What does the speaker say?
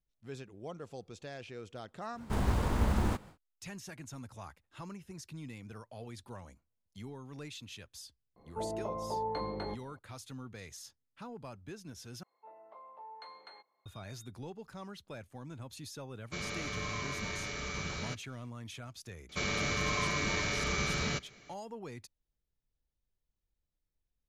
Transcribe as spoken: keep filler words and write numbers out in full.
Visit wonderful pistachios dot com. Ten seconds on the clock. How many things can you name that are always growing? Your relationships, your skills, your customer base. How about businesses? Shopify is the global commerce platform that helps you sell at every stage of your business. Launch your online shop stage, all the way to